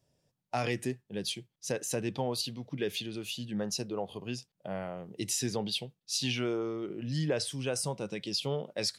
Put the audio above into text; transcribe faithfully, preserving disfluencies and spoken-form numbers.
arrêter là-dessus. Ça, ça dépend aussi beaucoup de la philosophie, du mindset de l'entreprise euh, et de ses ambitions. Si je lis la sous-jacente à ta question, est-ce